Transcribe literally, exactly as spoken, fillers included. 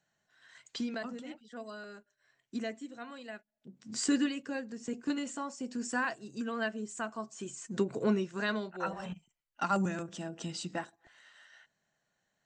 Puis il m'a donné, OK. puis genre, euh, il a dit vraiment, il a ceux de l'école, de ses connaissances et tout ça, il, il en avait cinquante-six. Donc on est vraiment Ah bon. ouais. Ah ouais, ok, ok, super.